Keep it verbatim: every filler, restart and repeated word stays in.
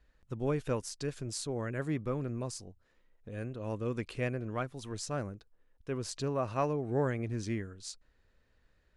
The boy felt stiff and sore in every bone and muscle, and, although the cannon and rifles were silent, there was still a hollow roaring in his ears.